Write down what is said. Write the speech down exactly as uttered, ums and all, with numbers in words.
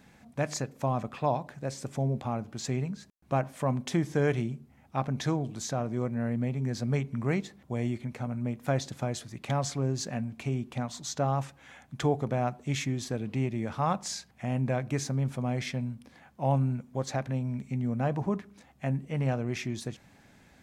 That's at five o'clock. That's the formal part of the proceedings. But from two thirty up until the start of the ordinary meeting, there's a meet and greet where you can come and meet face-to-face with your councillors and key council staff and talk about issues that are dear to your hearts and uh, get some information on what's happening in your neighbourhood and any other issues that